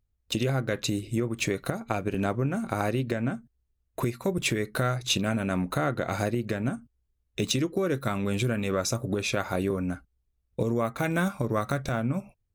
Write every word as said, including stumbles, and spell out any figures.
kiri hagati y'obucweka abiri na buna ahari igana kuhika obucweka kinaana na mukaaga ahari igana, ekiri kworeka ngu enjura neebaasa kugwa eshaaha yoona. Orwakana, orwakataano,